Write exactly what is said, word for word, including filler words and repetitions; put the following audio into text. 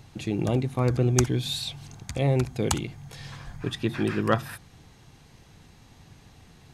between ninety-five millimeters and thirty, which gives me the rough